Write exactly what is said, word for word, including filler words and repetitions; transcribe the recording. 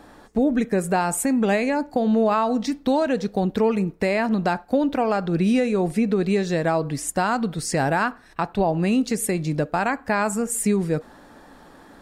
Públicas da Assembleia como a auditora de controle interno da Controladoria e Ouvidoria Geral do Estado do Ceará, atualmente cedida para a casa, Silvia